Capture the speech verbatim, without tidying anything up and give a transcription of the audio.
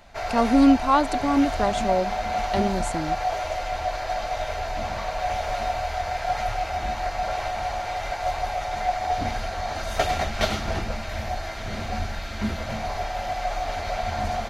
Calhoun paused upon the threshold and listened.